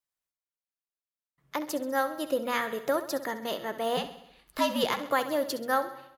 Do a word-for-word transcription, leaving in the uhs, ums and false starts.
Ăn trứng ngỗng như thế nào để tốt cho cả mẹ và bé? Thay vì ăn quá nhiều trứng ngỗng,